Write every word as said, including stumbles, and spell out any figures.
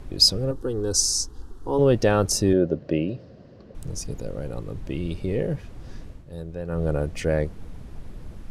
So I'm going to bring this all the way down to the B. Let's get that right on the B here. And then I'm going to drag